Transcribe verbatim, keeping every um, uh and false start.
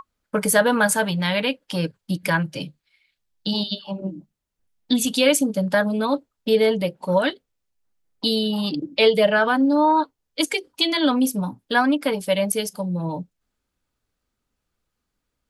porque sabe más a vinagre que picante. Y, y si quieres intentar uno, pide el de col y el de rábano, es que tienen lo mismo. La única diferencia es como